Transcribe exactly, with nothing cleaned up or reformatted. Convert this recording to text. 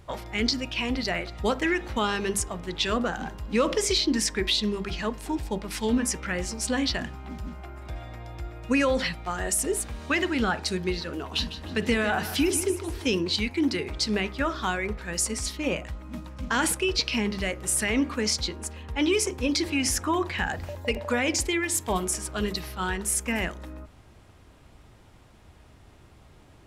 and to the candidate what the requirements of the job are. Your position description will be helpful for performance appraisals later. We all have biases, whether we like to admit it or not, but there are a few simple things you can do to make your hiring process fair. Ask each candidate the same questions and use an interview scorecard that grades their responses on a defined scale.